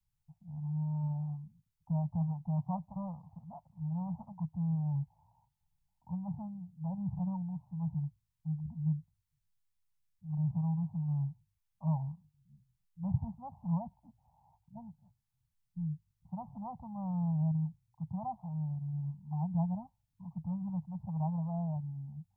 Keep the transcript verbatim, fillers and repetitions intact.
آه كفترة لا يعني أنا مثلا كنت قول مثلا بقالي سنة ونص مثلا في الجيم. بقالي سنة ونص ما اه بس في نفس الوقت بس- مم. في نفس الوقت ما يعني كنت بلعب يعني ما عندي عجلة، وكنت بنزل أتمشى بالعجلة بقى يعني